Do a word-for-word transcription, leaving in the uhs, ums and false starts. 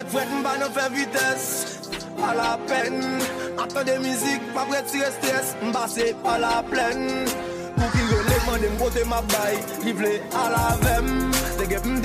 Fouette m'ba nous fait vitesse, pas la peine. Entendez musique, pas prêt de stress, m'ba c'est pas la plaine. Pour qui relève, m'en m'bote ma baille, livre à la vem.